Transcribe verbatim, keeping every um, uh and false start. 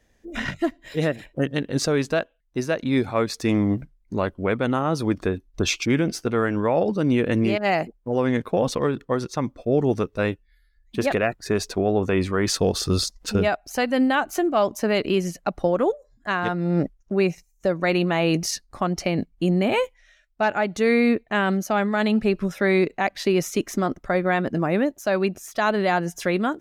Yeah. And, and so is that is that you hosting like webinars with the, the students that are enrolled and you and you're yeah. following a course, or or is it some portal that they just yep. get access to all of these resources? To... Yep. So the nuts and bolts of it is a portal um, yep. with the ready-made content in there. But I do, um, so I'm running people through actually a six-month program at the moment. So we started out as three months.